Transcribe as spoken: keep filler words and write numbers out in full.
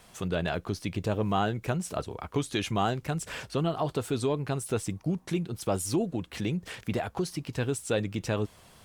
von deiner Akustikgitarre malen kannst, also akustisch malen kannst, sondern auch dafür sorgen kannst, dass sie gut klingt und zwar so gut klingt, wie der Akustikgitarrist seine Gitarre